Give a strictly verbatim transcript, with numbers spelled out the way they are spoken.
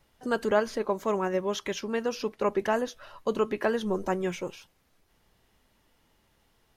Su hábitat natural se conforma de bosques húmedos subtropicales o tropicales montañosos.